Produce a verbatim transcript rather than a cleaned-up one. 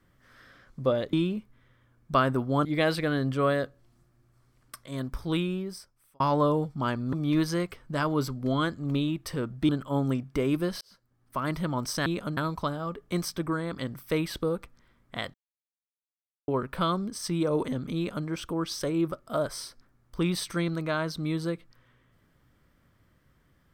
But he, by the one, you guys are going to enjoy it. And please follow my music. That was Want Me to Be and Only Davis. Find him on SoundCloud, Instagram, and Facebook at or come, C O M E underscore save us. Please stream the guy's music.